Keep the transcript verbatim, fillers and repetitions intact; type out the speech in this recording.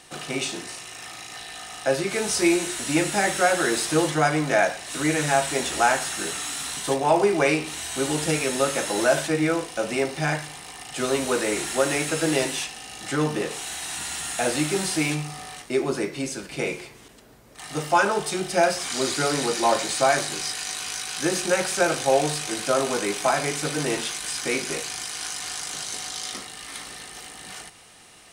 applications. As you can see, the impact driver is still driving that three and a half inch lag screw. So while we wait, we will take a look at the left video of the impact drilling with a one eighth of an inch drill bit. As you can see, it was a piece of cake. The final two tests was drilling with larger sizes. This next set of holes is done with a five eighths of an inch spade bit.